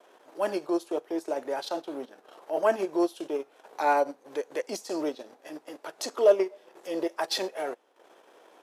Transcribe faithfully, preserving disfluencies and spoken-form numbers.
when he goes to a place like the Ashanti region, or when he goes to the um, the, the eastern region, and, and particularly in the Achin area.